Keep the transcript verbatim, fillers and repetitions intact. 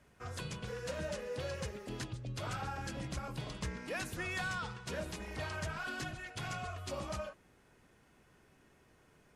Yes, we are. Yes, we are.